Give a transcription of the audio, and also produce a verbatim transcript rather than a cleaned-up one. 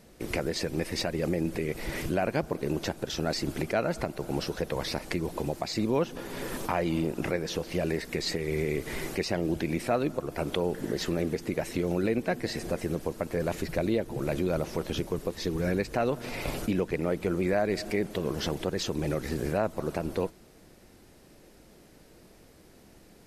que ha de ser necesariamente larga porque hay muchas personas implicadas, tanto como sujetos activos como pasivos. Hay redes sociales que se, que se han utilizado y por lo tanto es una investigación lenta que se está haciendo por parte de la Fiscalía con la ayuda de las fuerzas y cuerpos de seguridad del Estado, y lo que no hay que olvidar es que todos los autores son menores de edad, por lo tanto